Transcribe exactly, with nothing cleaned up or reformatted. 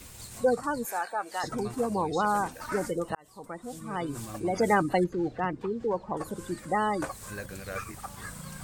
โดยภาคอุตสาหกรรมการท่องเที่ยวมองว่ายังเป็นโอกาสของประเทศไทยและจะนำไปสู่การฟื้นตัวของเศรษฐกิจได้